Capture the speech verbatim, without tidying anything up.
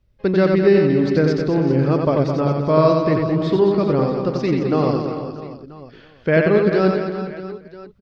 ਪੰਜਾਬੀ ਦੇ news desk ਤੋਂ ਮੈਂ ਹਾਂ ਪਾਰਸ ਨਾਗਪਾਲ ਤੇ ਹੁਣ ਸੁਣੋ ਖਬਰਾਂ ਤਫਸੀਲ ਨਾਲ। ਫੈਡਰਲ ਖਜ਼ਾਨਾ